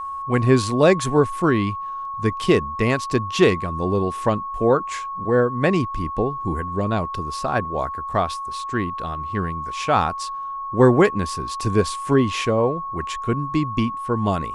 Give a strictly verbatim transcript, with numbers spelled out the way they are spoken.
When his legs were free, the kid danced a jig on the little front porch, where many people who had run out to the sidewalk across the street on hearing the shots were witnesses to this free show, which couldn't be beat for money.